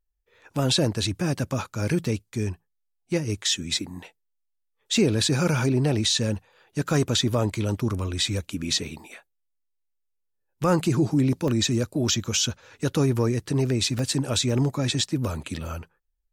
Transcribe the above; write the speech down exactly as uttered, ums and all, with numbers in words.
vaan sääntäsi päätä pahkaa ryteikköön ja eksyi sinne. Siellä se harhaili nälissään ja kaipasi vankilan turvallisia kiviseiniä. Vanki huhuili poliiseja kuusikossa ja toivoi, että ne veisivät sen asianmukaisesti vankilaan.